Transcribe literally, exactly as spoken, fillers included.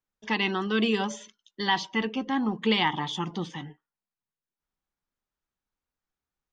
Gatazkaren ondorioz, lasterketa nuklearra sortu zen.